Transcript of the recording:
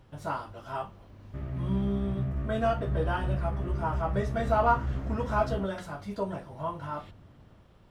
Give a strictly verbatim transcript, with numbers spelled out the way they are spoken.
สามนะครับอืมไม่น่าเป็นไปได้นะครับคุณลูกค้าครับไม่ไม่ทราบว่าคุณลูกค้าเจอแมลงสาบที่ตรงไหนของห้องครับ